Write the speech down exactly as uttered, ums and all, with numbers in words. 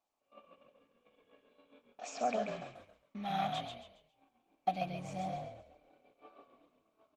a sort of magic that exists